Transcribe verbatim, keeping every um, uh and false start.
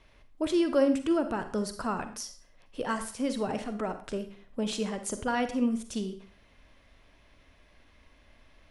"What are you going to do about those cards?" he asked his wife abruptly when she had supplied him with tea.